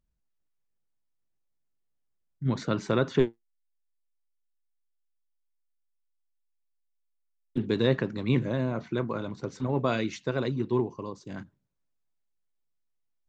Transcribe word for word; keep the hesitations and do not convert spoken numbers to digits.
مسلسلات في البداية كانت جميلة، آه، أفلام ولا مسلسل، هو بقى يشتغل أي دور وخلاص يعني.